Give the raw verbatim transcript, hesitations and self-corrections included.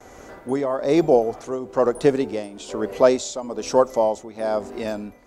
we are able, through productivity gains, to replace some of the shortfalls we have in